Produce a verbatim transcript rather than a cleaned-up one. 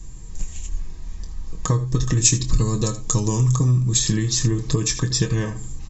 как подключить провода к колонкам усилителю точка тире